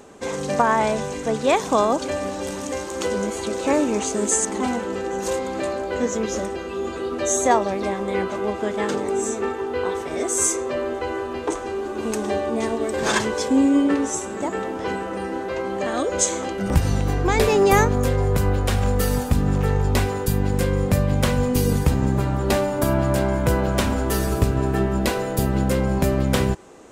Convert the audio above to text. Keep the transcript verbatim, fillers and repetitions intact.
by Vallejo and Mister Carrier, so this is kind of, because there's a cellar down there, but we'll go down this office. And now we're going to step out. Come on, Danielle.